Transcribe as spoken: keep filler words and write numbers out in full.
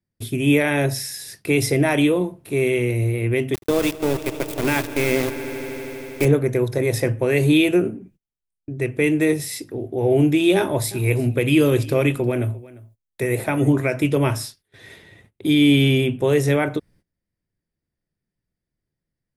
¿Elegirías qué escenario, qué evento histórico, qué personaje, qué es lo que te gustaría hacer? ¿Podés ir, dependes, o o un día, o si es un periodo histórico, bueno, te dejamos un ratito más. Y podés llevar tu